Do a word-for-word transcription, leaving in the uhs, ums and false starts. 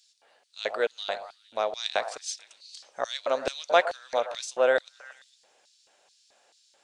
uh, grid line, my y-axis. Alright, when I'm done with my curve, I'll press the letter